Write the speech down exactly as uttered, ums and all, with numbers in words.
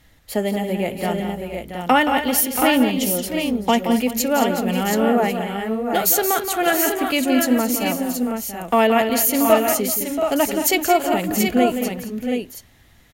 so they never get done. I like lists of cleaning chores I can give to others when I am away, not so much when I have to give them to myself. I like lists in boxes that I can tick off when complete.